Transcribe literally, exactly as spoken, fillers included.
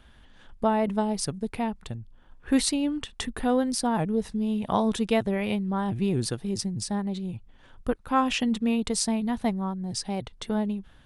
by advice of the captain, who seemed to coincide with me altogether in my views of his insanity, but cautioned me to say nothing on this head to any